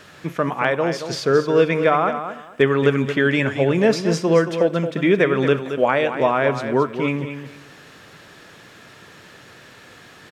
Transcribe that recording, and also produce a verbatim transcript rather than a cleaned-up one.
from idols to serve the living God. They were to live in purity and holiness, as the Lord told them to do. They were to live quiet lives, working